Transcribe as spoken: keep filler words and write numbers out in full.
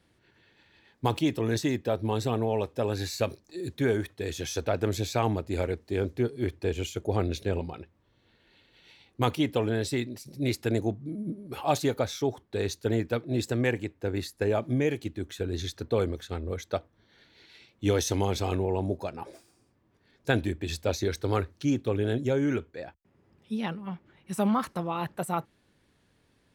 Mä oon kiitollinen siitä, että mä oon saanut olla tällaisessa työyhteisössä tai tämmöisessä ammattiharjoittajien työyhteisössä kuin Hannes Nelman. Mä oon kiitollinen niistä niin kuin asiakassuhteista, niitä, niistä merkittävistä ja merkityksellisistä toimeksiannoista, joissa mä oon saanut olla mukana. Tämän tyyppisistä asioista mä oon kiitollinen ja ylpeä. Hienoa. Ja se on mahtavaa, että sä oot